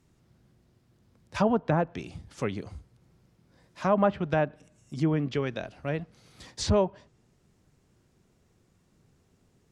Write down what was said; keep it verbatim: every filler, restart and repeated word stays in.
How would that be for you? How much would that you enjoy that, right? So